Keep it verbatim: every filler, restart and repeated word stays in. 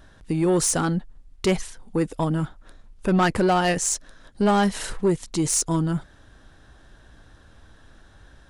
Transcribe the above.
For your son, death with honour. For my Callias, life with dishonour.